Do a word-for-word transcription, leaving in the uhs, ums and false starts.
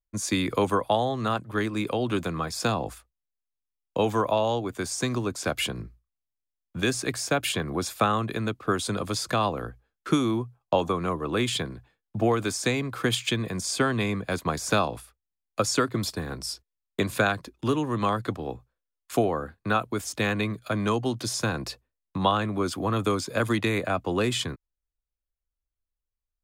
over all not greatly older than myself. Over all with a single exception. This exception was found in the person of a scholar who, although no relation, bore the same Christian and surname as myself, a circumstance, in fact, little remarkable, for, notwithstanding a noble descent, mine was one of those everyday appellations